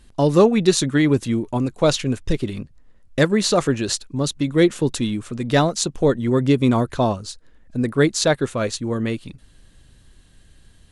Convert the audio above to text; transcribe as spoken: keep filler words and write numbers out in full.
Although we disagree with you on the question of picketing, every suffragist must be grateful to you for the gallant support you are giving our cause and the great sacrifice you are making.